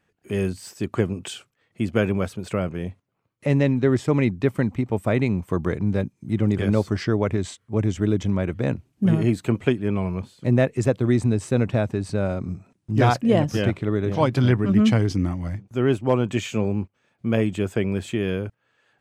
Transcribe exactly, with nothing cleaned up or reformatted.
is the equivalent. He's buried in Westminster Abbey. And then there were so many different people fighting for Britain that you don't even yes. know for sure what his what his religion might have been. No. He's completely anonymous. And that is that the reason the cenotaph is um, not yes. in yes. a particular yeah. religion? Quite deliberately mm-hmm. chosen that way. There is one additional major thing this year.